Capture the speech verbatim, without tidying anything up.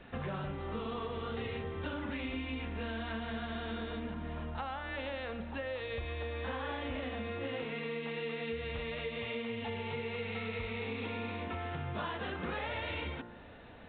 Gospel is the reason I am saved. I am saved by the grace.